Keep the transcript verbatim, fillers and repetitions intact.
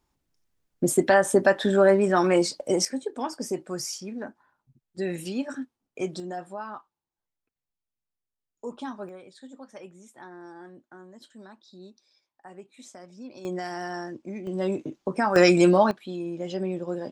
Mais c'est pas c'est pas toujours évident. Mais j est-ce que tu penses que c'est possible de vivre et de n'avoir aucun regret? Est-ce que tu crois que ça existe un un être humain qui a vécu sa vie et n'a eu n'a eu aucun regret? Il est mort et puis il a jamais eu de regret.